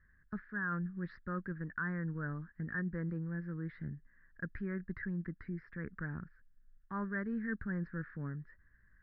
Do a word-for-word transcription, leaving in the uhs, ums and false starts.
A frown, which spoke of an iron will and unbending resolution, appeared between the two straight brows. Already her plans were formed.